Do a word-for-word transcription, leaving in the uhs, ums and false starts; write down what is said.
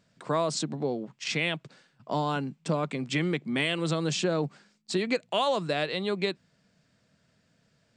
Cross, Super Bowl champ, on talking. Jim McMahon was on the show. So you get all of that, and you'll get